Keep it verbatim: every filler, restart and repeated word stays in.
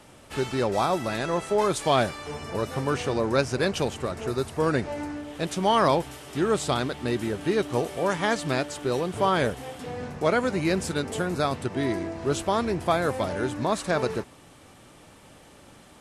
Could be a wildland or forest fire, or a commercial or residential structure that's burning. And tomorrow, your assignment may be a vehicle or hazmat spill and fire. Whatever the incident turns out to be, responding firefighters must have a